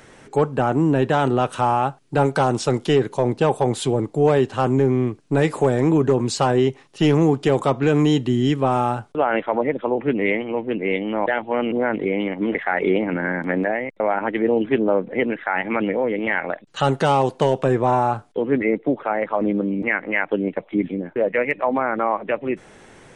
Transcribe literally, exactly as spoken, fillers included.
กดดันในด้านราคาดังการสังเกตของเจ้าของสวนกล้วยท่านหนึ่งในแขวงอุดมไซที่ฮู้เกี่ยวกับเรื่องนี้ดีว่าว่านี่เขาบ่เฮ็ดเขาลงทุนเองลงทุนเองเนาะจ้างคนงานเองมันขายเองหั่นนะแม่นได้แต่ว่าเฮาจะไปลงทุนเราเฮ็ดมันขายให้มันโอ้ยยากแหละท่านกล่าวต่อไปว่าลงทุนเองผู้ขายเขานี่มันยากๆตัวนี้กับจีนนี่นะเพื่อจะเฮ็ดเอามาเนาะจะผลิต